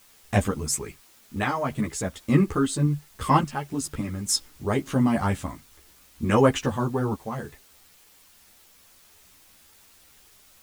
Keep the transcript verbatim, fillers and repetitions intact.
effortlessly. Now I can accept in-person, contactless payments right from my iPhone. No extra hardware required.